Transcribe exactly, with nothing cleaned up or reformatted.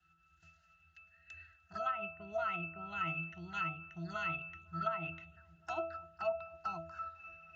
Лайк, лайк, лайк, лайк, лайк, лайк. Ок, ок, ок.